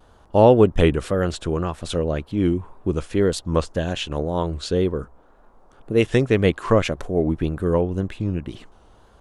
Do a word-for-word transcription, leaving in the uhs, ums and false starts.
All would pay deference to an officer like you, with a fierce mustache and a long saber. But they think they may crush a poor weeping girl with impunity.